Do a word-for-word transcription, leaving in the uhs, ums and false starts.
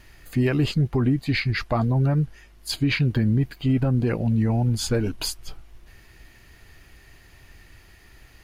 gefährlichen politischen Spannungen zwischen den Mitgliedern der Union selbst.